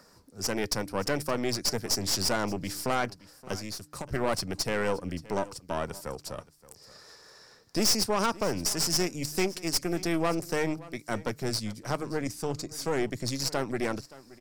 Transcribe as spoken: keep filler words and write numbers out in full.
as any attempt to identify music snippets in Shazam will be flagged as use of copyrighted material and be blocked by the filter. This is what happens. This is it. You think it's going to do one thing, because you haven't really thought it through, because you just don't really understand.